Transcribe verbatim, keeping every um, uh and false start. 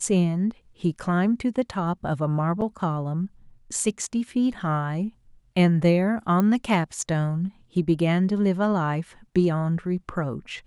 wit's end, he climbed to the top of a marble column, sixty feet high, and there on the capstone he began to live a life beyond reproach.